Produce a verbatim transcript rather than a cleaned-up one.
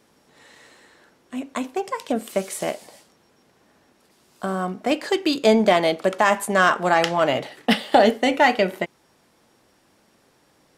I, I think I can fix it. Um, they could be indented, but that's not what I wanted. I think I can fix it.